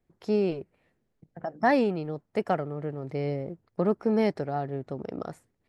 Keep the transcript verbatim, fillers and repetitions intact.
き、なんか台に乗ってから乗るので、ご、ろくメートルあると思います。